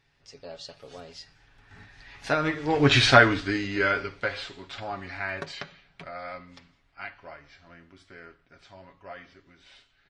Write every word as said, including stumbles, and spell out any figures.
to go our separate ways. So, I mean, what would you say was the uh, the best sort of time you had um, at Grays? I mean, was there a time at Grays that was